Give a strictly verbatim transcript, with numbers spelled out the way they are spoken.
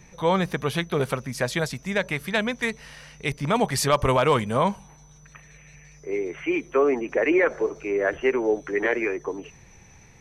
con este proyecto de fertilización asistida que finalmente estimamos que se va a aprobar hoy, ¿no? Eh, sí, todo indicaría, porque ayer hubo un plenario de comisión